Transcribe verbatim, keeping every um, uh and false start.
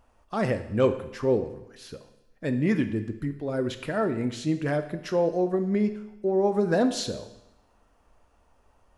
I had no control over myself, and neither did the people I was carrying seem to have control over me or over themselves.